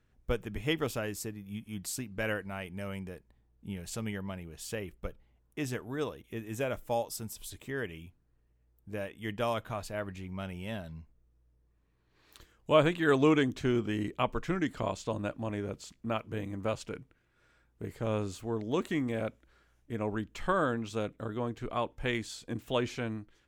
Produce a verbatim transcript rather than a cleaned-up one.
But the behavioral side said you, you'd sleep better at night knowing that, you know, some of your money was safe. But is it really? Is that a false sense of security that your dollar cost averaging money in? Well, I think you're alluding to the opportunity cost on that money that's not being invested, because we're looking at, you know, returns that are going to outpace inflation